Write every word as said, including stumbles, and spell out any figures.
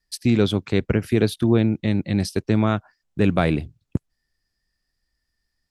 estilos o qué prefieres tú en, en, en este tema del baile?